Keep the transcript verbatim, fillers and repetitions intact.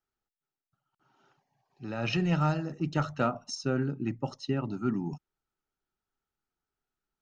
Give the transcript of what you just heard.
La générale écarta seule les portières de velours.